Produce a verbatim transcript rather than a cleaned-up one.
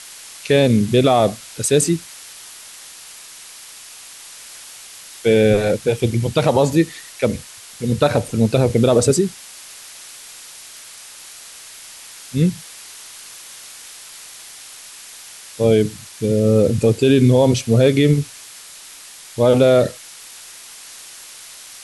كان بيلعب اساسي في في, في المنتخب قصدي. كان في المنتخب في المنتخب كان بيلعب اساسي. مم؟ طيب. آه، انت قلت لي ان هو مش مهاجم ولا